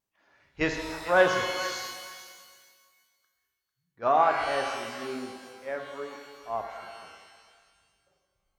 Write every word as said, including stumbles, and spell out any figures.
His presence. God has removed every obstacle.